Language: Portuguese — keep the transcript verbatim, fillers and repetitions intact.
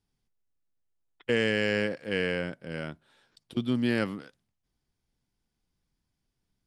É, é, é. Tudo me é.